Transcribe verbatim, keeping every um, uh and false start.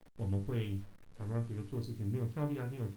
我们会常常觉得做事情没有效率啊，没有